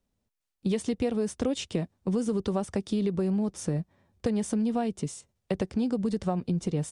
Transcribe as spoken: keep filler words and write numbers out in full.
Если первые строчки вызовут у вас какие-либо эмоции, то не сомневайтесь, эта книга будет вам интересна.